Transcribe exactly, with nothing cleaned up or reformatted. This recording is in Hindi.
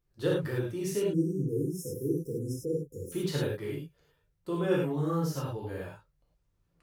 जब गलती से मेरी नई सफ़ेद कमीज पर टॉफ़ी छलक गई, तो मैं रुआँसा हो गया।